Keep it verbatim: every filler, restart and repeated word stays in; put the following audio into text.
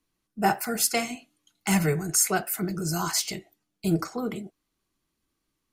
That first day, everyone slept from exhaustion, including